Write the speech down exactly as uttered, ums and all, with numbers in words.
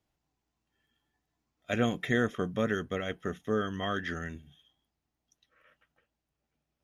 I don't care for butter, but I prefer margarine.